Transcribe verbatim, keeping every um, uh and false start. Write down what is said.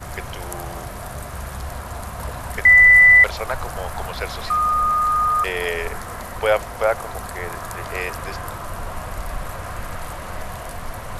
que tu, que tu persona como, como ser social eh, pueda, pueda como que eh, des,